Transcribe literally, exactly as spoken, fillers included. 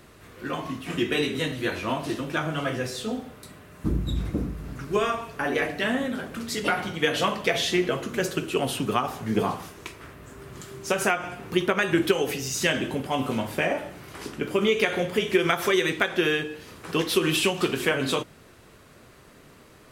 L'amplitude est bel et bien divergente, et donc la renormalisation doit aller atteindre toutes ces parties divergentes cachées dans toute la structure en sous-graphe du graphe. Ça, ça a pris pas mal de temps aux physiciens de comprendre comment faire. Le premier qui a compris que, ma foi, il n'y avait pas d'autre solution que de faire une sorte